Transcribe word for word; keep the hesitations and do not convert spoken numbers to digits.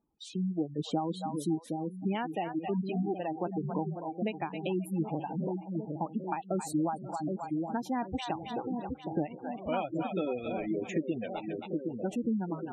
新闻的消息是，明仔载日本政府要来决定讲，要甲 A Z 给人哦一百二十万剂，那现在不晓得，对，那这个有确定的吧？有确定的，有确定的吗？